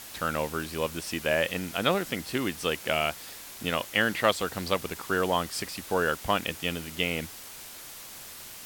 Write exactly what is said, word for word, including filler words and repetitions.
turnovers. You love to see that. And another thing, too, is like, uh, you know, Aaron Tressler comes up with a career-long sixty-four yard punt at the end of the game.